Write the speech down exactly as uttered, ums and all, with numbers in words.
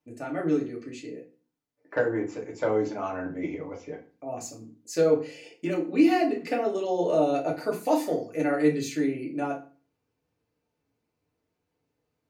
the time. I really do appreciate it. Kirby, it's, it's always an honor to be here with you. Awesome. So, you know, we had kind of a little, uh, a kerfuffle in our industry not